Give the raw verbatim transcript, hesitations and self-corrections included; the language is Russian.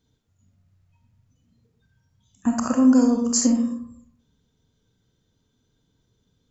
открой голубцы